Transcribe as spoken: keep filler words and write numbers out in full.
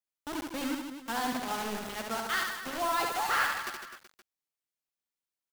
and I never act right.